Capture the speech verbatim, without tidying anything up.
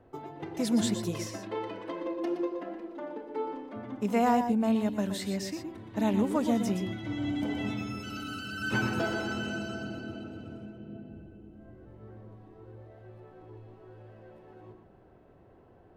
της μουσικής. Ιδέα, επιμέλεια, παρουσίαση Ραλού Βογιατζή.